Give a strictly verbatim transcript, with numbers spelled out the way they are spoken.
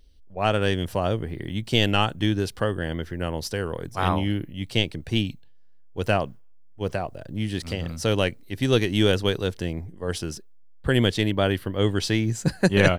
why did I even fly over here? You cannot do this program if you're not on steroids. Wow. And you, you can't compete without without that. You just can't. Mm-hmm. So, like, if you look at U S weightlifting versus pretty much anybody from overseas, yeah,